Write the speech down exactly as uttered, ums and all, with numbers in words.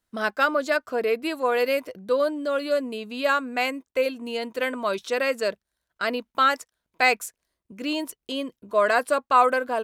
म्हाका म्हज्या खरेदी वळेरेंत दोन नळयो निव्हिया मेन तेल नियंत्रण मॉइस्चरायझर आनी पांच पॅक्स ग्रीन्झ इन गोडाचो पावडर घालपाक